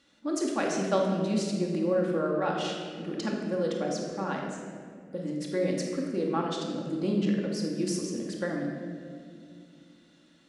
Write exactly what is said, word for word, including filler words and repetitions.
Once or twice he felt induced to give the order for a rush and to attempt the village by surprise, but his experience quickly admonished him of the danger of so useless an experiment.